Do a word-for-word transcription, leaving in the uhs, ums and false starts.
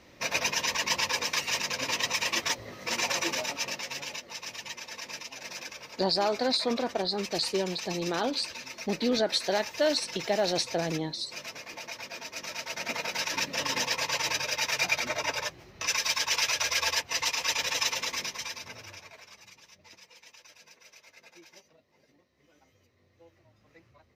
Les altres són representacions d'animals, motius abstractes i cares estranyes.